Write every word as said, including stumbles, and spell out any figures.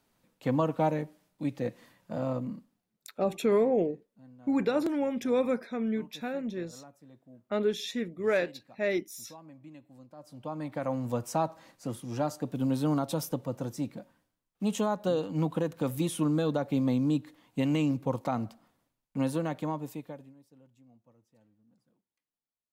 chemări care, uite... Um, After all, who doesn't want to overcome new challenges and achieve great heights? Sunt oameni binecuvântați, sunt oameni care au învățat să slujească pe Dumnezeu în această pătrățică. Niciodată nu cred că visul meu, dacă e mai mic, e neimportant. Dumnezeu ne-a chemat pe fiecare din noi să lărgim împărăția lui Dumnezeu.